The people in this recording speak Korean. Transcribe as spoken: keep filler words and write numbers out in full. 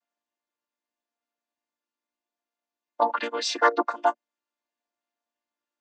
어, 그리고 시간도 금방